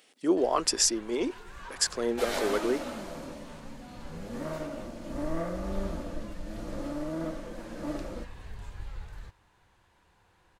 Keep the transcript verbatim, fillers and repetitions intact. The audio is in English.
"You want to see me?" exclaimed Uncle Wiggily.